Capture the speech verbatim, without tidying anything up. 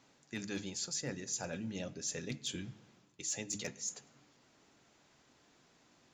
Il devient socialiste à la lumière de ses lectures et syndicaliste.